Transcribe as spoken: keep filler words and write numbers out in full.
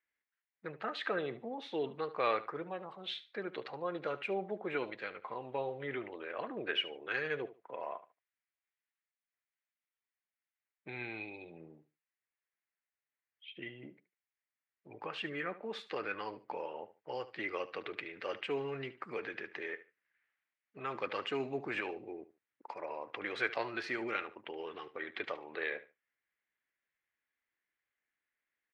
でも確かに房総なんか車で走ってるとたまにダチョウ牧場みたいな看板を見るのであるんでしょうね、どっか。うーん。し、昔ミラコスタでなんかパーティーがあった時にダチョウの肉が出てて、なんかダチョウ牧場から取り寄せたんですよぐらいのことをなんか言ってたので、